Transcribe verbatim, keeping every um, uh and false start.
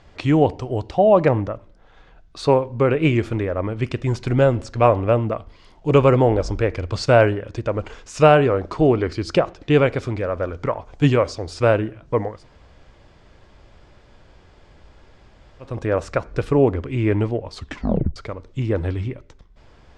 Kyoto-åtaganden så började E U fundera med vilket instrument ska vi använda. Och då var det många som pekade på Sverige. Titta, men Sverige har en koldioxidskatt. Det verkar fungera väldigt bra. Vi gör som Sverige, var det många som. Att hantera skattefrågor på E U-nivå, så kallad enhällighet.